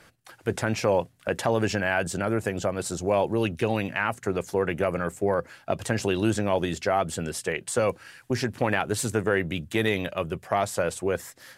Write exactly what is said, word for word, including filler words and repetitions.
potential uh, television ads and other things on this as well, really going after the Florida governor for uh, potentially losing all these jobs in the state. So we should point out this is the very beginning of the process with